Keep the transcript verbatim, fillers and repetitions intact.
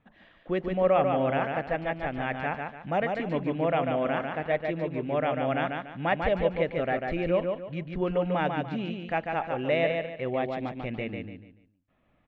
Kweth moro amora kata ng'ata ng'ata mar timo gimoro amora kata timo gimoro amora matemo ketho ratiro gi thuolo mag ji kaka oler e wach makendeni.